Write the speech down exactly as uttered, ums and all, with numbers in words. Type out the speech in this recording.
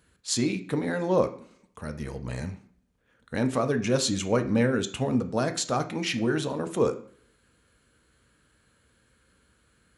"See, come here and look," cried the old man. "Grandfather Jesse's white mare has torn the black stocking she wears on her foot."